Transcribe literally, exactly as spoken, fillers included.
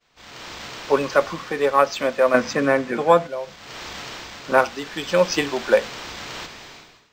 Pour la Fédération internationale des droits de l'homme. Large diffusion, s'il vous plaît.